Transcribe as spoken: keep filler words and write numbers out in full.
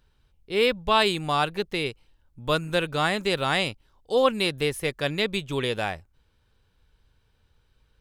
एह् ब्हाई मार्ग ते बंदरगाहें दे राहें होरनें देशें कन्नै बी जुड़े दा ऐ।